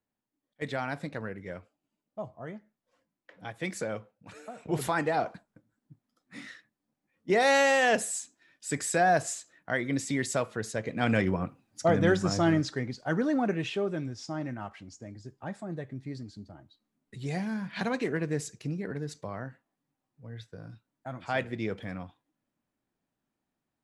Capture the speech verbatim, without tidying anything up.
Hey, John, I think I'm ready to go. Oh, are you? I think so. Oh, we'll find out. Yes. Success. All right. You're going to see yourself for a second. No, no, you won't. It's All right. There's the sign-in screen. Because I really wanted to show them the sign-in options thing because I find that confusing sometimes. Yeah. How do I get rid of this? Can you get rid of this bar? Where's the I don't hide video panel?